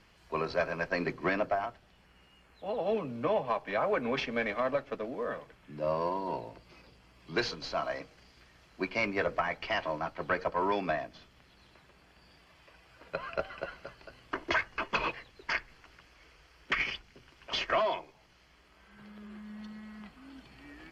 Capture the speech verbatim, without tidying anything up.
Well, is that anything to grin about? Oh, oh, no, Hoppy. I wouldn't wish him any hard luck for the world. No. Listen, Sonny. We came here to buy cattle, not to break up a romance. Strong.